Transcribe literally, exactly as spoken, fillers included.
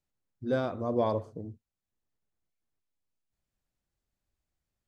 لا ما بعرفهم.